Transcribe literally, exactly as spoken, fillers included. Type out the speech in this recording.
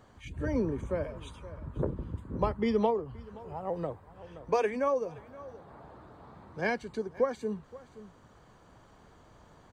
extremely fast. Might be the motor. I don't know. But if you know the, the answer to the question,